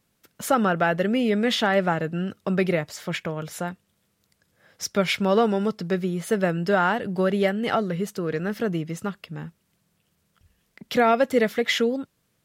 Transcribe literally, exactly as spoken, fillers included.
samarbeider mye med Skeiv Verden om begrepsforståelse. Spørsmålet om å måtte bevise hvem du er går igjen i alle historiene fra de vi snakker med. Kravet til refleksjon